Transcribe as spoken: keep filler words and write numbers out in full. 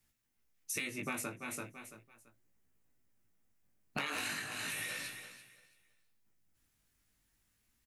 Sí, sí, pasa, pasa, pasa, pasa. Ah,